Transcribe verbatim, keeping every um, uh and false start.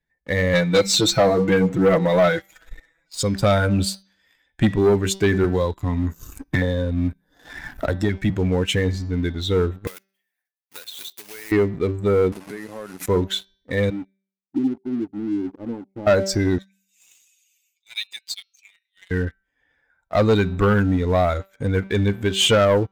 And that's just how I've been throughout my life. Sometimes people overstay their welcome, and I give people more chances than they deserve. But that's just the way of, of the, the big-hearted folks. And the thing with me is I don't try to let it get to a point where I let it burn me alive. And if, and if it shall,